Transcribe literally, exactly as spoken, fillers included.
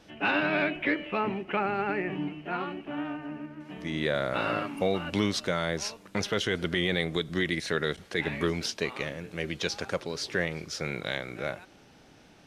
I keep from crying sometimes. The uh, old blues guys, especially at the beginning, would really sort of take a broomstick and maybe just a couple of strings and, and uh,